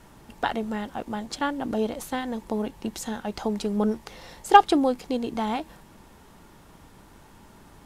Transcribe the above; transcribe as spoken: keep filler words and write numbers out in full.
bạ để màn ở bàn chăn là bay rẽ xa nâng bông rịnh tiếp xa ở thông trường môn sắp cho môi khi đi đáy